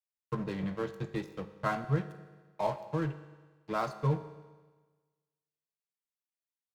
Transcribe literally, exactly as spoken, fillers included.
from the universities of Cambridge, Oxford, Glasgow,